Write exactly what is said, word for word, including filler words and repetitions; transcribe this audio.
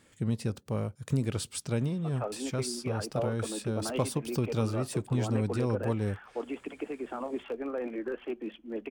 Комитет по книгораспространению. Сейчас стараюсь способствовать развитию книжного дела более